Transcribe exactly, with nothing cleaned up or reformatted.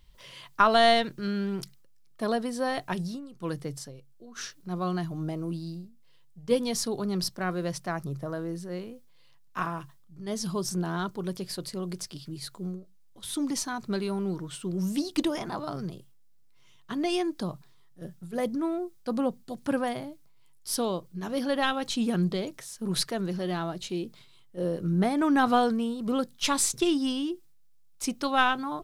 Ale mm, televize a jiní politici už Navalného jmenují, denně jsou o něm zprávy ve státní televizi a dnes ho zná podle těch sociologických výzkumů osmdesát milionů Rusů. Ví, kdo je Navalný. A nejen to. V lednu to bylo poprvé, co na vyhledávači Yandex, ruském vyhledávači, jméno Navalný bylo častěji citováno